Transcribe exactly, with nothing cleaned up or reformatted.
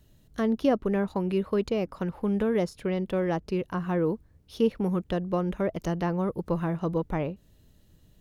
আনকি আপোনাৰ সঙ্গীৰ সৈতে এখন সুন্দৰ ৰেষ্টুৰেণ্টৰ ৰাতিৰ আহাৰো শেষ মুহূৰ্তত বন্ধৰ এটা ডাঙৰ উপহাৰ হ'ব পাৰে।